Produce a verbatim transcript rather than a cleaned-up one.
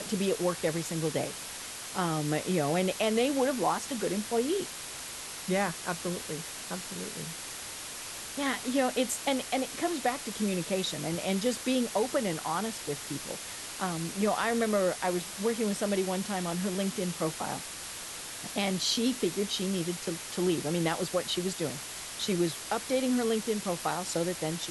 to be at work every single day. Um, you know, and, and they would have lost a good employee. Yeah, absolutely. Absolutely. Yeah, you know, it's, and, and it comes back to communication and, and just being open and honest with people. Um, you know, I remember I was working with somebody one time on her LinkedIn profile, and she figured she needed to, to leave. I mean, that was what she was doing. She was updating her LinkedIn profile so that then she